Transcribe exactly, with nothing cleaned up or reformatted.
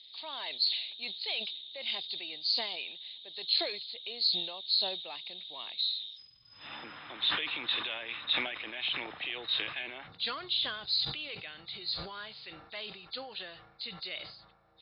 crimes. You'd think they'd have to be insane, but the truth is not so black and white. I'm speaking today to make a national appeal to Anna. John Sharp spear-gunned his wife and baby daughter to death.